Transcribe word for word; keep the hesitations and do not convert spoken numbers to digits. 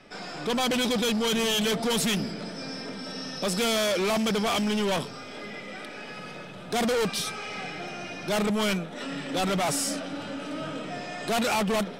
combat bi ni ko tëj moo di les consignes parce que lamb dafa am lu ñuy wax garde haute garde moyenne garde basse garde à droite